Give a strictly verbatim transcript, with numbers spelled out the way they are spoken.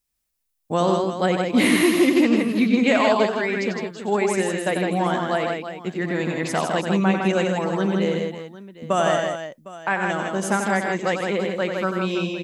Well, like, you can you can get all the creative choices that you want, like, if you're doing it yourself. Like, we might be, like, more limited, but, I don't know, the soundtrack is, like, it, like, for me,